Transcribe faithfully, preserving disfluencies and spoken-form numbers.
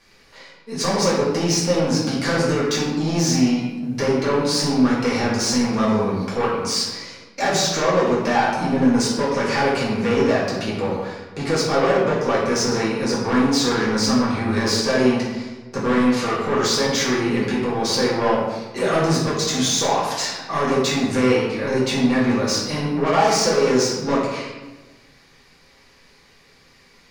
It's almost like with these things, because they're too easy, they don't seem like they have the same level of importance. I've struggled with that even in this book, like how to convey that to people. Because I write a book like this as a, as a brain surgeon, as someone who has studied the brain for a quarter century, and people will say, well, are these books too soft? Are they too vague? Are they too nebulous? And what I say is, look,